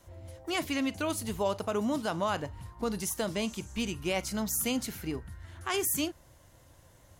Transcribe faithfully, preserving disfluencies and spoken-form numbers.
Minha filha me trouxe de volta para o mundo da moda quando disse também que piriguete não sente frio. Aí sim,